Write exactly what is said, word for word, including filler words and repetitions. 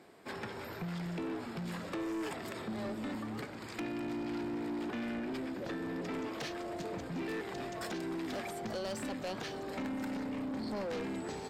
It's Elizabeth Hall.